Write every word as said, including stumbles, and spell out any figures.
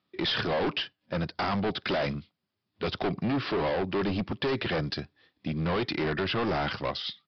is groot en het aanbod klein. Dat komt nu vooral door de hypotheekrente, die nooit eerder zo laag was.